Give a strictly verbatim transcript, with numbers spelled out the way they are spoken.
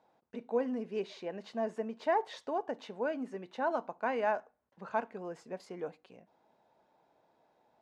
прикольные вещи. Я начинаю замечать что-то, чего я не замечала, пока я выхаркивала из себя все легкие.